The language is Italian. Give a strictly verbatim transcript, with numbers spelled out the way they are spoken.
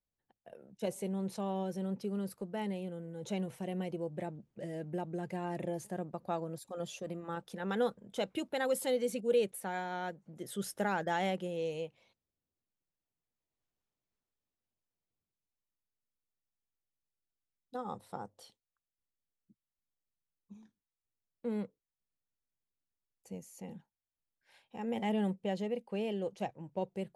Ehm, cioè se non so, se non ti conosco bene, io non, cioè non farei mai tipo bra, eh, BlaBlaCar, sta roba qua con uno sconosciuto in macchina, ma no, cioè più per una questione di sicurezza de- su strada, eh, che... No, infatti. Mm, sì, sì. E a me l'aereo non piace per quello, cioè un po' per